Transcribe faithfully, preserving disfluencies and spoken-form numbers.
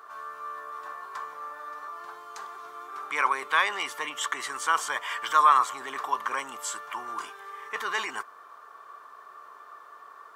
Первая тайна, историческая сенсация, ждала нас недалеко от границы Тувы. Это долина